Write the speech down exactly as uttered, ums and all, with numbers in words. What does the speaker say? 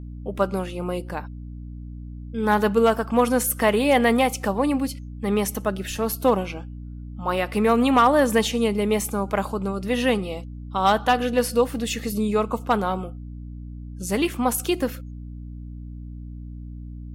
у подножья маяка. Надо было как можно скорее нанять кого-нибудь на место погибшего сторожа. Маяк имел немалое значение для местного пароходного движения, а также для судов, идущих из Нью-Йорка в Панаму. Залив москитов